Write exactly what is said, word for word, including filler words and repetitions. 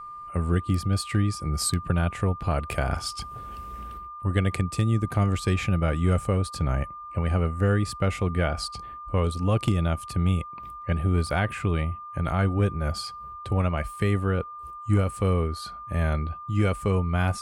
of Ricky's Mysteries and the Supernatural podcast. We're going to continue the conversation about U F Os tonight, and we have a very special guest who I was lucky enough to meet and who is actually an eyewitness to one of my favorite U F Os and U F O mass